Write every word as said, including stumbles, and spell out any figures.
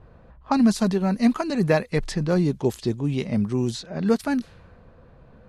خانم صادقیان، امکان دارید در ابتدای گفتگوی امروز لطفاً